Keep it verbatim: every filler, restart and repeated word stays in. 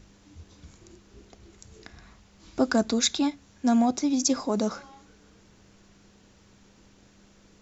покатушки на мотовездеходах